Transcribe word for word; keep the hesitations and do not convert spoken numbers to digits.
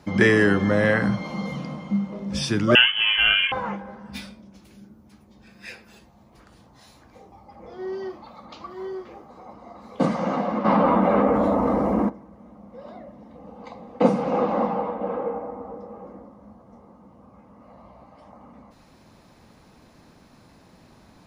There, man. Shit lit.